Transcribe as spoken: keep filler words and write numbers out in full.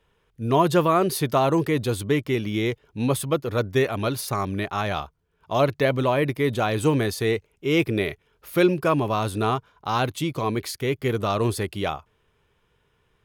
نوجوان ستاروں کے جذبے کے لیے مثبت ردعمل سامنے آیا اور ٹیبلوئڈ کے جائزوں میں سے ایک نے فلم کا موازنہ آرچی کامکس کے کرداروں سے کیا۔